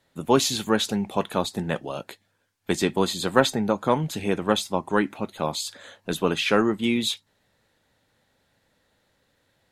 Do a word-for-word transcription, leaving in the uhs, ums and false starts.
the Voices of Wrestling podcasting network. Visit voices of wrestling dot com to hear the rest of our great podcasts, as well as show reviews,